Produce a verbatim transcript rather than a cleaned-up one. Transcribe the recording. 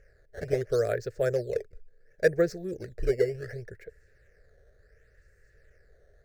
She gave her eyes a final wipe, and resolutely put away her handkerchief.